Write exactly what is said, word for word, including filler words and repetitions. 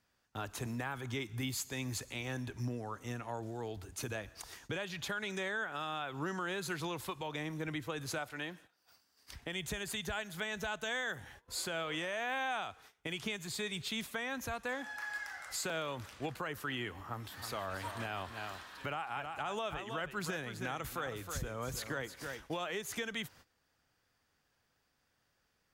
Uh, to navigate these things and more in our world today. But as you're turning there, uh, rumor is there's a little football game going to be played this afternoon. Any Tennessee Titans fans out there? So yeah. Any Kansas City Chiefs fans out there? So we'll pray for you. I'm sorry. No. no. But I, I, I love it. I love representing, representing, not afraid. Not afraid. So that's so great. great. Well, it's going to be